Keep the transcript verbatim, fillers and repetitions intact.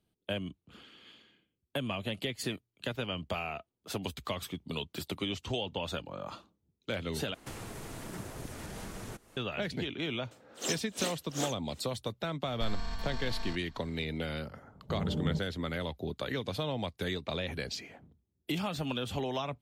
En, en mä oikein keksi kätevämpää semmoista kaksikymmentä minuuttista kuin just huoltoasemoja. Lehdellä. Siellä. Jotain, niin? Kyllä, kyllä. Ja sit sä ostat molemmat. Sä ostat tämän päivän, tämän keskiviikon, niin kahdeskymmenesensimmäinen elokuuta Ilta-Sanomat ja Ilta-lehden siihen. Ihan semmoinen, jos haluaa larp,